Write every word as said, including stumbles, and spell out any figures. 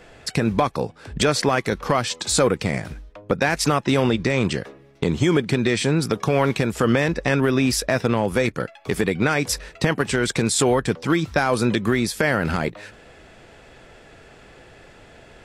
can buckle, just like a crushed soda can. But that's not the only danger. In humid conditions, the corn can ferment and release ethanol vapor. If it ignites, temperatures can soar to three thousand degrees Fahrenheit,